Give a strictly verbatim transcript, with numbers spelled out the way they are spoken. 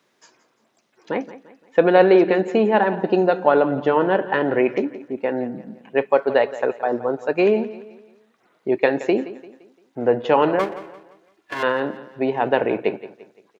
right? Similarly, you can see here I'm picking the column genre and rating. You can refer to the Excel file once again. You can see the genre and we have the rating.